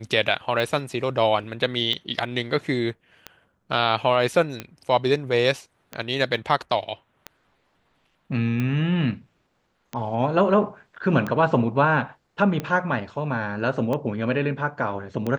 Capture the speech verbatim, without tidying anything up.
เจ็ดอะ Horizon Zero Dawn มันจะมีอีกอันหนึงก็คืออ่า Horizon Forbidden West อันนี้จะเป็นภาคต่ออืมอ๋อแล้วแล้วคือเหมือนกับว่าสมมุติว่าถ้ามีภาคใหม่เข้ามาแล้วสมมติว่าผมยังไม่ได้เล่นภาคเก่าเนี่ยสมมติ